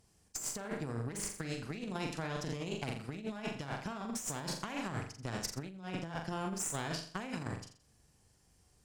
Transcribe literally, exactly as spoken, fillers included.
Start your risk-free Greenlight trial today at greenlight.com slash iHeart. That's greenlight.com slash iHeart.